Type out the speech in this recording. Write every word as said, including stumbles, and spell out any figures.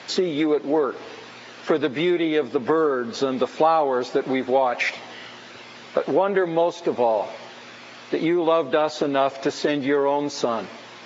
see you at work, for the beauty of the birds and the flowers that we've watched. But wonder most of all that you loved us enough to send your own Son